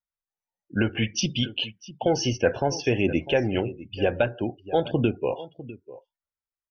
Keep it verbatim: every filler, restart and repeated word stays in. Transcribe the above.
Le plus typique consiste à transférer des camions via bateau entre deux ports.